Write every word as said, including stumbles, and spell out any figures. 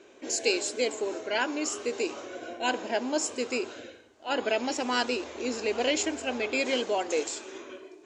stage. Therefore, Brahmi Sthiti or Brahma Sthiti or Brahma Samadhi is liberation from material bondage.